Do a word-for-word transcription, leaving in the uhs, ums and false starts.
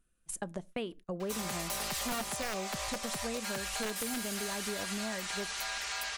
of the fate awaiting her, how so to persuade her to abandon the idea of marriage with